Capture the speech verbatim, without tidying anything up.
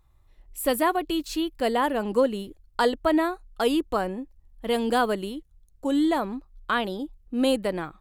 सजावटीची कला रंगोली अल्पना अइपन रंगावली कुल्लम आणि मेदना